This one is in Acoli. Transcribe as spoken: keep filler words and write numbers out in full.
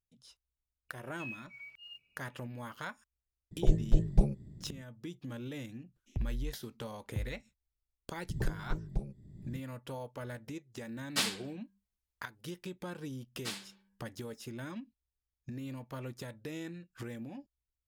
karama, kato mwaka, idi, ceng abic maleng ma Yecu oto kede, Paska, nino to pa ladit Janan Luhum, agiki pa rii kec pa jo cilam, nino pa lucaden remo,